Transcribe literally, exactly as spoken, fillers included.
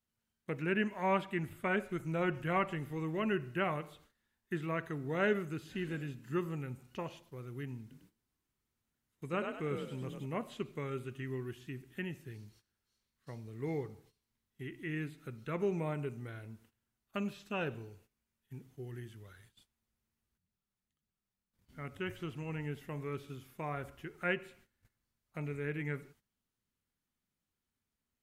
But let him ask in faith with no doubting, for the one who doubts is like a wave of the sea that is driven and tossed by the wind. For that, that person must not suppose that he will receive anything from the Lord. He is a double-minded man, unstable in all his ways. Our text this morning is from verses five to eight, under the heading of